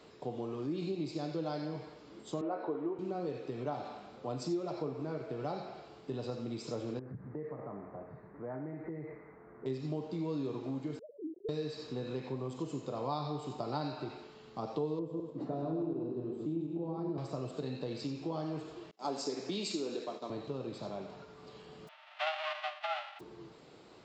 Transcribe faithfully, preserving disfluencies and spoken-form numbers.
como lo dije iniciando el año, son la columna vertebral, o han sido la columna vertebral de las administraciones departamentales. Realmente es motivo de orgullo. Ustedes, les reconozco su trabajo, su talante, a todos y cada uno, desde los cinco años hasta los treinta y cinco años, al servicio del departamento de Risaralda.